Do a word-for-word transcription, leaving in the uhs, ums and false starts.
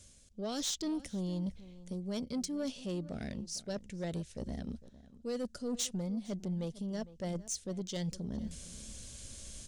Washed and clean, they went into a hay barn swept ready for them, where the coachman had been making up beds for the gentlemen.